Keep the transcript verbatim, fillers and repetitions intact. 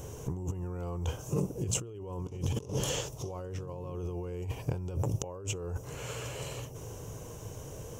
moving around. It's really well made. The wires are all out of the way, and the bars are